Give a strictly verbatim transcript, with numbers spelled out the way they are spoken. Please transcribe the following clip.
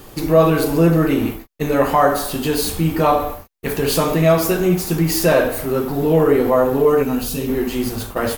brothers liberty in their hearts to just speak up if there's something else that needs to be said for the glory of our Lord and our Savior Jesus Christ.